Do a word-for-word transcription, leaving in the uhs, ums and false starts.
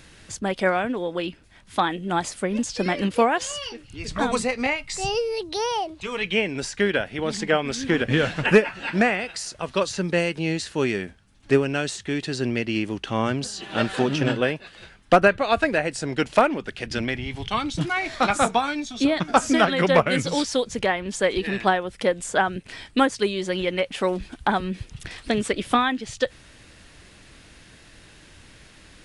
make our own, or we find nice friends to make them for us. Yes, what um, was that, Max? Do it again. Do it again, the scooter. He wants to go on the scooter. Yeah. The, Max, I've got some bad news for you. There were no scooters in medieval times, unfortunately. But they, I think they had some good fun with the kids in medieval times, didn't they? Knuckle bones or something? Yeah, certainly do. There's all sorts of games that you yeah. can play with kids, um, mostly using your natural um, things that you find, your stick.